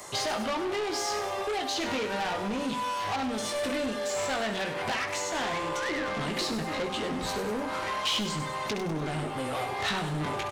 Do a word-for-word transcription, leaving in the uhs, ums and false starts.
Sup, Bombies? Where'd she be without me? On the street, selling her backside. Like some pigeons, though. She's doled out the old pound.